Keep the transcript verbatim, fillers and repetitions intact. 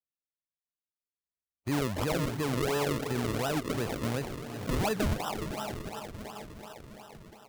He will judge the world in righteousness by the